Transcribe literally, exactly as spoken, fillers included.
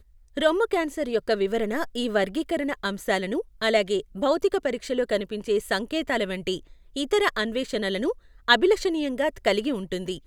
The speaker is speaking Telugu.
రొమ్ము క్యాన్సర్ యొక్క వివరణ ఈ వర్గీకరణ అంశాలను అలాగే భౌతిక పరీక్షలో కనిపించే సంకేతాల వంటి ఇతర అన్వేషణలను అభిలషణీయంగా కలిగి ఉంటుంది.